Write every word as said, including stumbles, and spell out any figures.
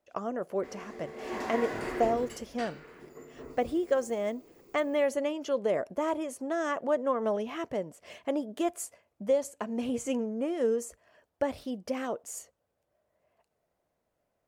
honor for it to happen. And it fell to him. But he goes in and there's an angel there. That is not what normally happens. And he gets this amazing news, but he doubts.